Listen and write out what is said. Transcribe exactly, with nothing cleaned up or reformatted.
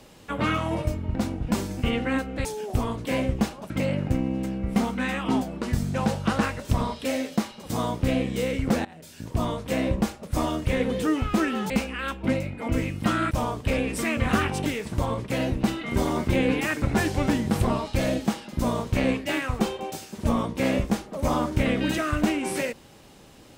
Everything's funky, okay. From now on, you know I like it funky, funky, yeah, you right. Funky, funky with Drew Brees. I pick gonna be fine, funky. Sandy Hotchkiss, funky, funky, and the Maple Leaf, funky, funky down, funky, funky with John Lee said.